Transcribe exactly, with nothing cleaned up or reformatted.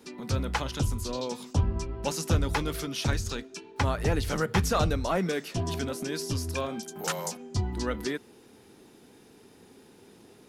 Und deine Punchlines sind's auch. Was ist deine Runde für einen Scheißdreck? Mal ehrlich, wer rappt bitte an dem iMac? Ich bin als nächstes dran. Wow, du rap weh.